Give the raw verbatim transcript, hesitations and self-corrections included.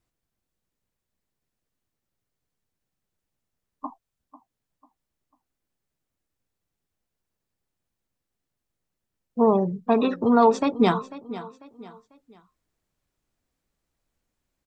Ừ, edit cũng lâu phết nhở.